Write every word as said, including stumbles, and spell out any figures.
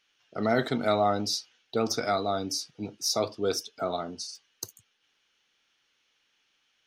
American Airlines, Delta Air Lines and Southwest Airlines.